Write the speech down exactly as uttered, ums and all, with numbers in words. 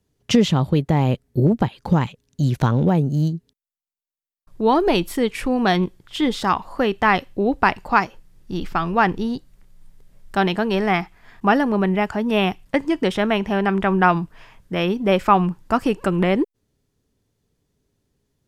至少会带五百块，以防万一。我每次出門至少會帶五百塊, 以防萬一. Câu này có nghĩa là mỗi lần mà mình ra khỏi nhà, ít nhất đều sẽ mang theo năm trăm đồng để đề phòng có khi cần đến.